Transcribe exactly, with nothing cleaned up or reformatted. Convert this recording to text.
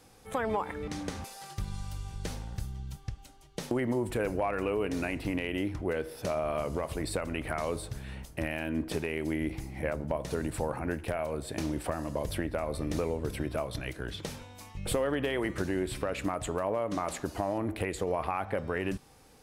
for more. We moved to Waterloo in nineteen eighty with uh, roughly seventy cows, and today we have about thirty-four hundred cows, and we farm about three thousand, little over three thousand acres. So every day we produce fresh mozzarella, mascarpone, queso Oaxaca braided.